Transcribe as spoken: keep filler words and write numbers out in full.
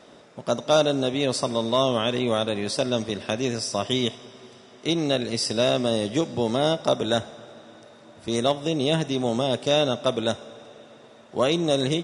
وقد قال النبي صلى الله عليه وعلى اله وسلم في الحديث الصحيح: إن الإسلام يجب ما قبله، في لفظ: يهدم ما كان قبله. وإن الهجرة